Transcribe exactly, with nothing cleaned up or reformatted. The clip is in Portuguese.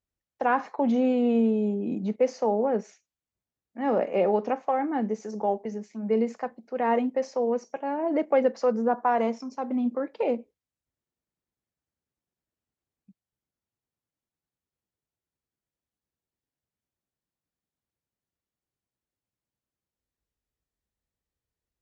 Tráfico de de pessoas, né, é outra forma desses golpes, assim, deles capturarem pessoas pra depois a pessoa desaparece, não sabe nem por quê.